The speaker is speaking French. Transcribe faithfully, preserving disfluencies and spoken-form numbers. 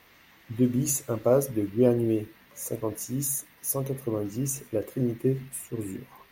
deux BIS impasse de Guernuey, cinquante-six, cent quatre-vingt-dix La Trinité-sur-Zur